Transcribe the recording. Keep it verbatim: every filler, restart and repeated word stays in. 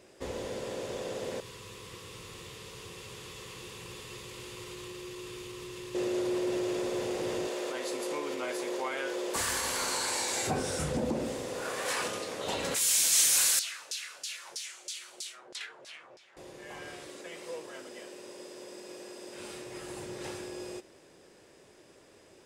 Nice and smooth, nice and quiet. And same program again.